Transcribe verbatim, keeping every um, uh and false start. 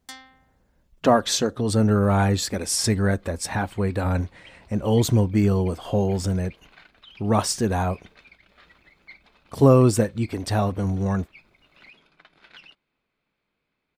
Dark circles under her eyes. She's got a cigarette that's halfway done. An Oldsmobile with holes in it. Rusted out. Clothes that you can tell have been worn.